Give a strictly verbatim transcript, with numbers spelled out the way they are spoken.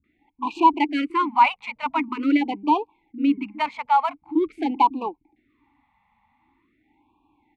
अशा प्रकारचा वाईट चित्रपट बनवल्याबद्दल मी दिग्दर्शकावर खूप संतापलो.